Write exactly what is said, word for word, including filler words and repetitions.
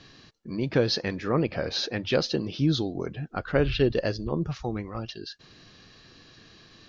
Nikos Andronikos and Justin Heazlewood are credited as non-performing writers.